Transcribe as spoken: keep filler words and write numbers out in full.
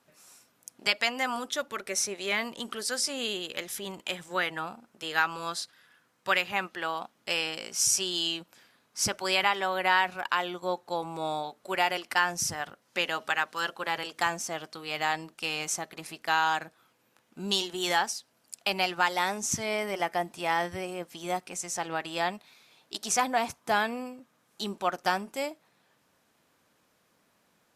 Depende mucho porque si bien, incluso si el fin es bueno, digamos, por ejemplo, eh, si se pudiera lograr algo como curar el cáncer, pero para poder curar el cáncer tuvieran que sacrificar mil vidas, en el balance de la cantidad de vidas que se salvarían, y quizás no es tan importante,